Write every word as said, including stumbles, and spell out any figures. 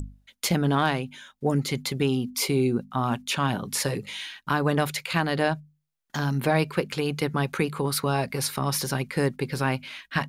Tim and I wanted to be to our child. So I went off to Canada um, very quickly, did my pre-course work as fast as I could because I had